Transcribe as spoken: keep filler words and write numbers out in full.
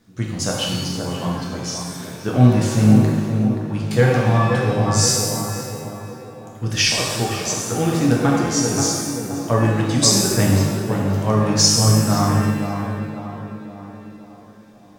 preconceptions that were on place. The only thing we cared about was, with a sharp focus, the only thing that matters is, are we reducing the pain, or are we slowing down